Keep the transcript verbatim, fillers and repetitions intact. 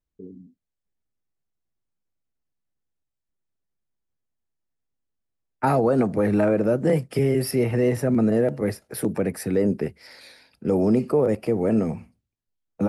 Sí. Ah, bueno, pues la verdad es que si es de esa manera, pues súper excelente. Lo único es que, bueno,